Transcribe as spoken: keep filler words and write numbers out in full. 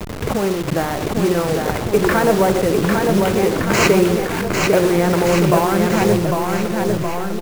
point is that, you know, it's kind of like this, kind of like it, say every animal in the barn, kind of barn, kind of barn.